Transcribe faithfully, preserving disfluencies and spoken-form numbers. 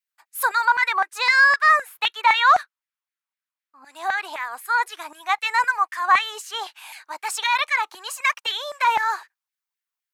そのままでも十分素敵だよ。お料理やお掃除が苦手なのも可愛いし、私がやるから気にしなくていいんだよ。